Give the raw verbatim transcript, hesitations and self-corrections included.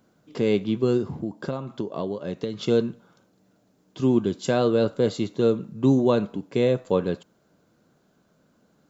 caregiver who come to our attention through the child welfare system do want to care for the